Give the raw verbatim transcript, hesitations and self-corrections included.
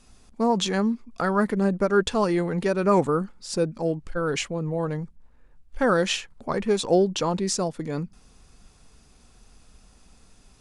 "Well, Jim, I reckon I'd better tell you and get it over," said old Parrish one morning. Parrish, quite his old jaunty self again.